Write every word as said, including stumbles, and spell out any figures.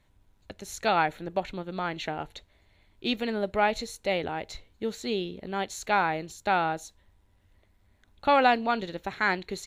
at the sky from the bottom of a mine shaft. Even in the brightest daylight, you'll see a night sky and stars." Coraline wondered if the hand could